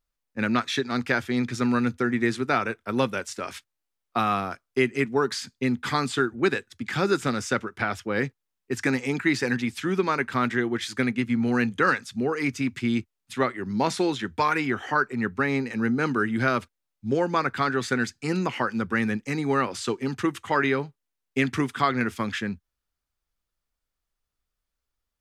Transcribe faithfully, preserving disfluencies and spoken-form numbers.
and I'm not shitting on caffeine because I'm running thirty days without it. I love that stuff. Uh, it, it works in concert with it. Because it's on a separate pathway, it's going to increase energy through the mitochondria, which is going to give you more endurance, more A T P throughout your muscles, your body, your heart, and your brain. And remember, you have more mitochondrial centers in the heart and the brain than anywhere else. So improved cardio, improved cognitive function.